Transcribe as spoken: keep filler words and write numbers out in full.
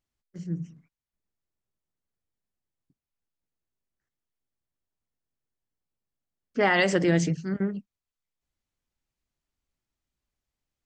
Ujú. Claro, eso te iba a decir. Ujú.